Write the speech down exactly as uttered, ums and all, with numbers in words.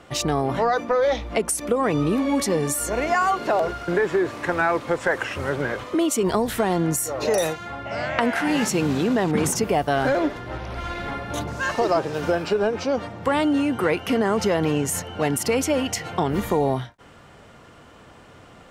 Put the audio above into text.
All right, Bowie. Exploring new waters. Rialto. This is canal perfection, isn't it? Meeting old friends. Cheers. And creating new memories together. Oh. Quite like an adventure, don't you? Brand new Great Canal Journeys. Wednesday at eight on four.